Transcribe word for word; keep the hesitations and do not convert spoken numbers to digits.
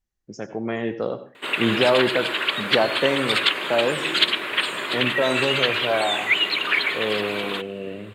empecé a comer y todo, y ya ahorita ya tengo, ¿sabes? Entonces, o sea, eh,